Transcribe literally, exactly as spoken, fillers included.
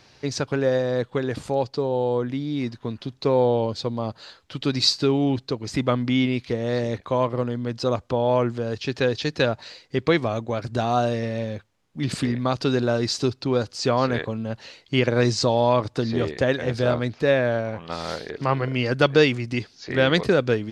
Pensa a quelle, quelle foto lì con tutto, insomma, tutto distrutto, questi bambini che corrono in mezzo alla polvere, eccetera, eccetera, e poi va a guardare il Sì, filmato della ristrutturazione sì, con il resort, gli sì, hotel, è esatto. veramente, Con, eh, mamma il- mia, da eh, brividi, sì, veramente da brividi.